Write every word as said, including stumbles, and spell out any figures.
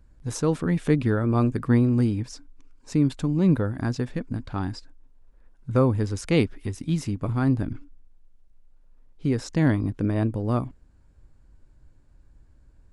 The silvery figure among the green leaves seems to linger as if hypnotized, though his escape is easy behind him. He is staring at the man below.